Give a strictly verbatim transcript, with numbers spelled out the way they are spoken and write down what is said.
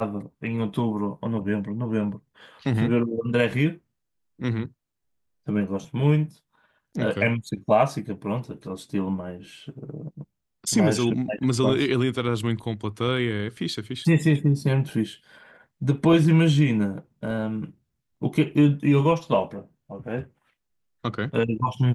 em outubro ou novembro, novembro, fui Uhum, ver o André Rio, uhum, também gosto muito. Uh, é ok. música clássica, pronto, aquele estilo mais, uh, Sim, mas mais, ele, mais mas ele, clássico. ele interage muito com a plateia, é fixe, é fixe. Sim, sim, sim, sim, é muito fixe. Depois imagina, um, o que, eu, eu gosto de ópera, ok? Ok. Uh, gosto muito